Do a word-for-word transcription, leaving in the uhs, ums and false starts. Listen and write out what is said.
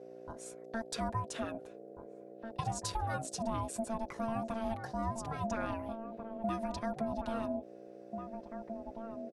October tenth. It is two months today since I declared that I had closed my diary, never to open it again.